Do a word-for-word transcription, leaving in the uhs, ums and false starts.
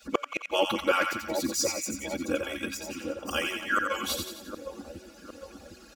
Welcome back to Music Science and Music That Made Us. I am your host,